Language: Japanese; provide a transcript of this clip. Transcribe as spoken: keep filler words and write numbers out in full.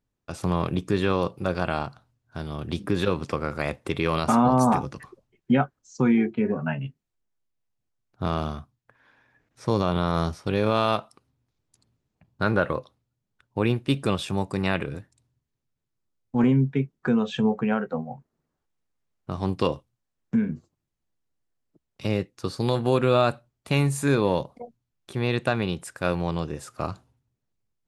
その陸上だから、あの、陸上部とかがやってるようなスポーツってああ、こと。いや、そういう系ではないね。ああ、そうだな。それは、なんだろう。オリンピックの種目にある？オリンピックの種目にあると思あ、本当。う。うん。えーっと、そのボールは点数を決めるために使うものですか？